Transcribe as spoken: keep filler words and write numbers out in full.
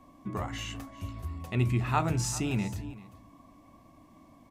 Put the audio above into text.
brush. And if you haven't seen it,